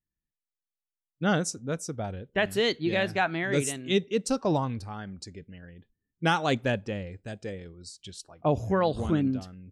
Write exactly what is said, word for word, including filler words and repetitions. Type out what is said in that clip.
No, that's that's about it. That's yeah. it. You yeah. guys got married, that's, and it it took a long time to get married. Not like that day. That day it was just like a whirlwind. Done.